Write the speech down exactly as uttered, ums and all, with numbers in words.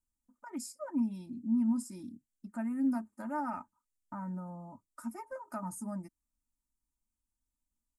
やっぱりシドニーにもし行かれるんだったら、あの、カフェ文化がすごいんです。